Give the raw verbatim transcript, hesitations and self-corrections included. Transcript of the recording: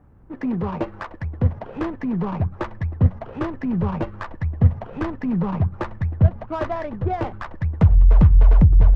This can't be right. This can't be right. This can't be right. This can't be right. Let's try that again.